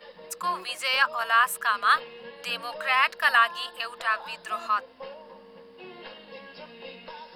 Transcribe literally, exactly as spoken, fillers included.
को विजय अलास्कामा डेमोक्र्याटका लागि एउटा विद्रोह